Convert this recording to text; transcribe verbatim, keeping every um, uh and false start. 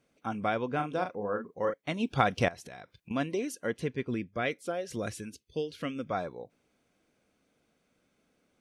on Bible Gum dot org or any podcast app. Mondays are typically bite-sized lessons pulled from the Bible.